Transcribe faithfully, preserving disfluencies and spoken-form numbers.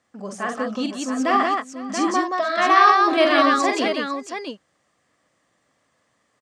गोसालको गीत सुन्दा जिउमा काँडा उडेर आउँछ नि।